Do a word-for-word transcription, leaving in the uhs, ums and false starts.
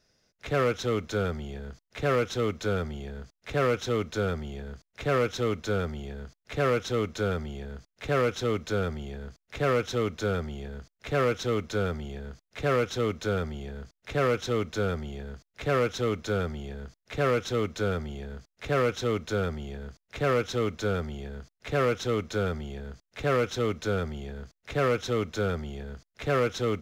keratodermia, keratodermia, keratodermia, keratodermia, keratodermia, keratodermia, keratodermia, keratodermia, keratodermia, keratodermia, keratodermia, keratodermia, keratodermia, keratodermia, keratodermia, keratodermia, keratodermia, keratod